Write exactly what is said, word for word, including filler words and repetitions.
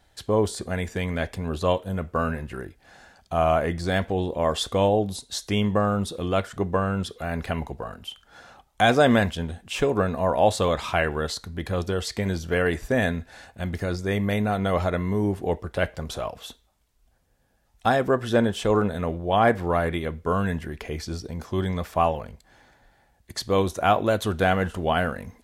exposed to anything that can result in a burn injury. Uh, examples are scalds, steam burns, electrical burns, and chemical burns. As I mentioned, children are also at high risk because their skin is very thin and because they may not know how to move or protect themselves. I have represented children in a wide variety of burn injury cases, including the following: exposed outlets or damaged wiring,